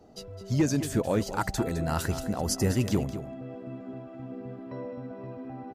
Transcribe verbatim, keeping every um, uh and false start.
Hier sind für euch aktuelle Nachrichten aus der Region.